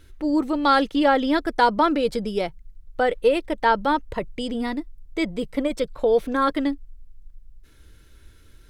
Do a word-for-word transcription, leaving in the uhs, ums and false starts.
पूर्व मालकी आह्लियां कताबां बेचदी ऐ पर एह् कताबां फट्टी दियां न ते दिक्खने च खौफनाक न।